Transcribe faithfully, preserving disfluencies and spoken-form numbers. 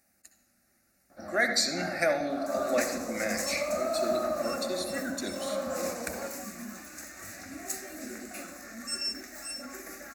Gregson held a lighted match until it burnt his fingertips.